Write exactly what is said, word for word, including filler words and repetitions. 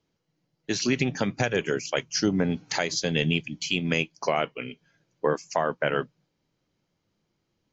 His leading competitors like Truman, Tyson, and even teammate Gladwin were far better.